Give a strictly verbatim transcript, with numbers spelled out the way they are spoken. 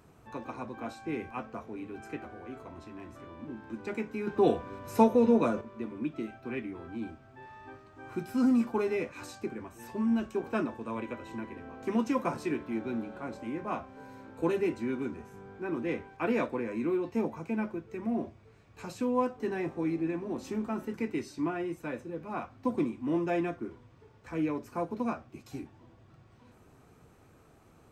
深く省かして合ったホイールつけた方がいいかもしれないんですけど、もうぶっちゃけっていうと走行動画でも見て取れるように普通にこれで走ってくれます。そんな極端なこだわり方しなければ、気持ちよく走るっていう分に関して言えばこれで十分です。なのであれやこれやいろいろ手をかけなくっても、多少合ってないホイールでも瞬間つけてしまいさえすれば特に問題なくタイヤを使うことができる。